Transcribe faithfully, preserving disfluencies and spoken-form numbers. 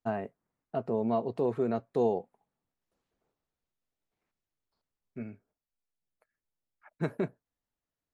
はい。あと、まあ、お豆腐、納豆。うん。